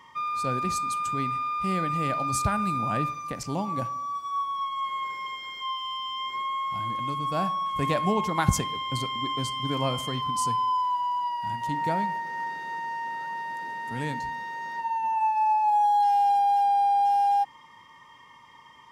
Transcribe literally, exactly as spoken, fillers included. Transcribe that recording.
So the distance between here and here on the standing wave gets longer. Another there. They get more dramatic as, as, with a lower frequency. And keep going. Brilliant.